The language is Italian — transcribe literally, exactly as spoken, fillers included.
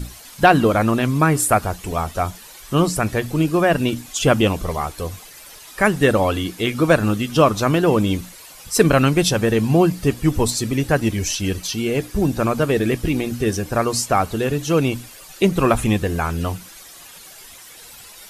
Da allora non è mai stata attuata, nonostante alcuni governi ci abbiano provato. Calderoli e il governo di Giorgia Meloni sembrano invece avere molte più possibilità di riuscirci e puntano ad avere le prime intese tra lo Stato e le regioni entro la fine dell'anno.